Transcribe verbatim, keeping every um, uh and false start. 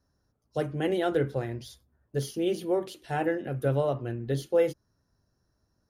Like many other plants, the sneezewort's pattern of development displays